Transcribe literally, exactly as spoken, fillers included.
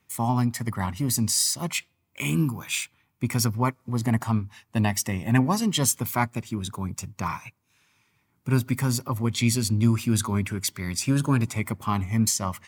falling to the ground. He was in such anguish because of what was going to come the next day. And it wasn't just the fact that he was going to die, but it was because of what Jesus knew he was going to experience. He was going to take upon himself